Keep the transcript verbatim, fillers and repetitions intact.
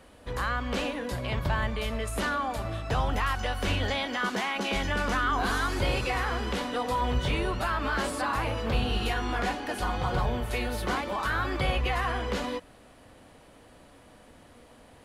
I'm new in finding the sound. Don't have the feeling I'm hanging around. I'm digging, don't want you by my side. Me and my records all alone feels right. Well, I'm digging.